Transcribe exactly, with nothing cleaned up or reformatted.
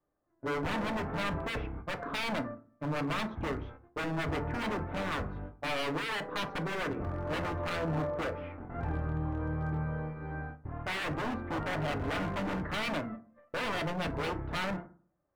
where one hundred pound fish are common and where monsters weighing over two hundred pounds are a real possibility every time you fish. All of these people have one thing in common. They're having a great time